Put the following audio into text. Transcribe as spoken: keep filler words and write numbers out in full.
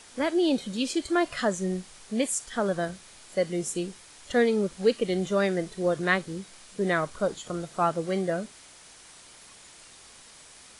"Let me introduce you to my cousin, Miss Tulliver," said Lucy, turning with wicked enjoyment toward Maggie, who now approached from the farther window.